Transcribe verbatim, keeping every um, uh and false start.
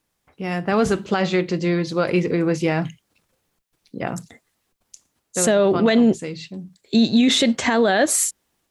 Yeah, that was a pleasure to do as well. It, it was, yeah. Yeah. So when you should tell us